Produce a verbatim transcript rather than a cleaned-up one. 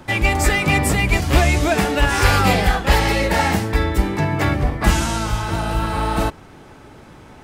Sing it, sing it, sing it, baby, now. Sing it, baby.